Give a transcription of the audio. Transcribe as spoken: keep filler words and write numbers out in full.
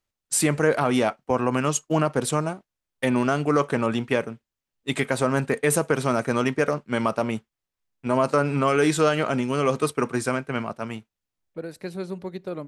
siempre había por lo menos una persona en un ángulo que no limpiaron. Y que casualmente esa persona que no limpiaron me mata a mí. No, mata, no le hizo daño a ninguno de los otros, pero precisamente me mata a mí. Pero es que eso es un poquito lo